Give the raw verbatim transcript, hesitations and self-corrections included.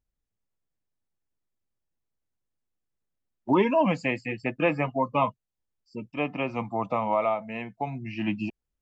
Oui, non, mais c'est c'est- c'est très important. C'est très, très important, voilà. Mais comme je le disais,